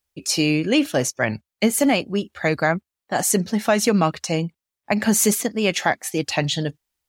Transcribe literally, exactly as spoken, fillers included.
to Leadflow Sprint. It's an eight-week program that simplifies your marketing and consistently attracts the attention of